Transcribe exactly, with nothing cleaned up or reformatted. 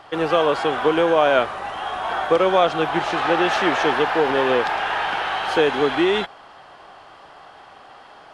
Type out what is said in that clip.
Канізалеса вболіває переважно більшість глядачів, що заповнили цей двобій.